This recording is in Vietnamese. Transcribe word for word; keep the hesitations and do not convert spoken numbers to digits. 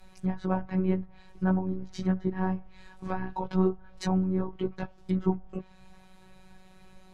Nhà xuất bản Thanh niên năm một nghìn chín trăm chín mươi hai và có thơ trong nhiều tuyển tập in rung.